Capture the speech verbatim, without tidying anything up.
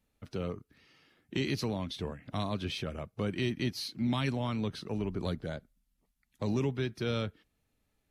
have to. It's a long story. I'll just shut up. But it, it's my lawn looks a little bit like that. A little bit. Uh,